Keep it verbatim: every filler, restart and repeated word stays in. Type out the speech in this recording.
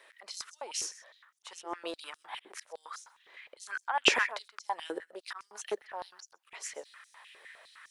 and his voice, which is more medium henceforth, is an unattractive tenor that becomes at times oppressive.